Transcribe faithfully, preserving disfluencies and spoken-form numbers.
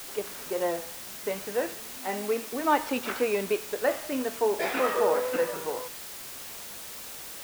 get, get a sense of it. And we, we might teach it to you in bits, but let's sing the full, the full chorus first of all.